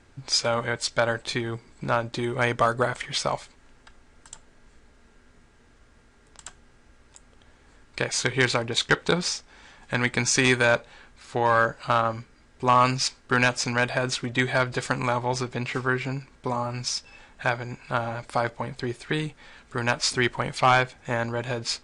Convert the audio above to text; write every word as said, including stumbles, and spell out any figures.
So it's better to not do a bar graph yourself. Okay, so here's our descriptives, and we can see that for um, blondes, brunettes, and redheads, we do have different levels of introversion. Blondes have an uh, five point three three, brunettes three point five, and redheads